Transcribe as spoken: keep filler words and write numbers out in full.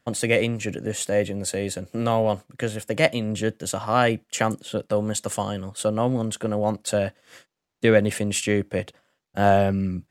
wants to get injured at this stage in the season. No one. Because if they get injured, there's a high chance that they'll miss the final. So no one's going to want to do anything stupid. Um,